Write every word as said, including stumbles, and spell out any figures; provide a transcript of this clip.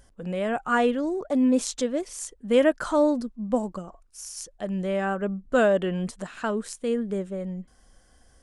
When they are idle and mischievous, they are called boggarts, and they are a burden to the house they live in.